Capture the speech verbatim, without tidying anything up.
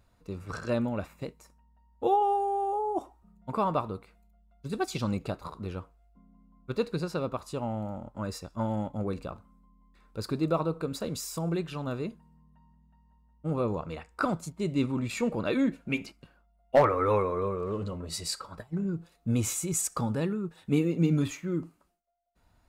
C'était vraiment la fête. Oh! Encore un Bardock. Je sais pas si j'en ai quatre déjà. Peut-être que ça, ça va partir en, en, S R, en, en wildcard. Parce que des Bardock comme ça, il me semblait que j'en avais. On va voir. Mais la quantité d'évolutions qu'on a eu, mais... Oh là là là là là, non mais c'est scandaleux. Mais c'est scandaleux. Mais, mais, mais monsieur...